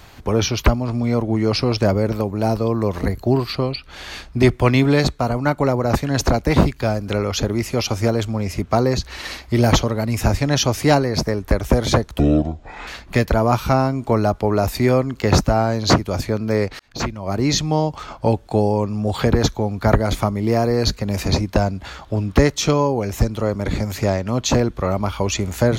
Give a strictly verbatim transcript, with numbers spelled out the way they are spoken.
Por eso estamos muy orgullosos de haber doblado los recursos disponibles para una colaboración estratégica entre los servicios sociales municipales y las organizaciones sociales del tercer sector que trabajan con la población que está en situación de sinhogarismo o con mujeres con cargas familiares que necesitan un techo, o el centro de emergencia de noche, el programa Housing First,